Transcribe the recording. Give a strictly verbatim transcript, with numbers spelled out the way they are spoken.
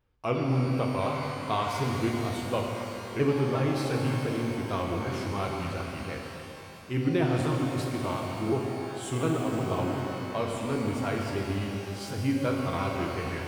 المنتقیٰ قاسم بن اسبغ ابتدائی صحیح ترین کتابوں میں شمار کی جاتی ہے۔ ابن حزم اس کتاب کو سنن ابو داؤد اور سنن نسائی سے بھی صحیح تر قرار دیتے ہیں۔